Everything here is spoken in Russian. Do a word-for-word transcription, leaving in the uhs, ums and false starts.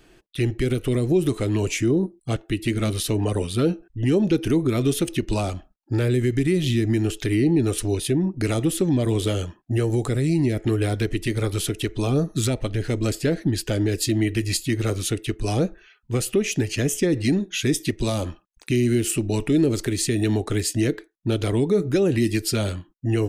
Температура воздуха ночью от пяти градусов мороза, днем до трёх градусов тепла. На левобережье минус три, минус восемь градусов мороза. Днем в Украине от нуля до пяти градусов тепла, в западных областях местами от семи до десяти градусов тепла, в восточной части один-шесть тепла. В Киеве в субботу и на воскресенье мокрый снег, на дорогах гололедица. Днем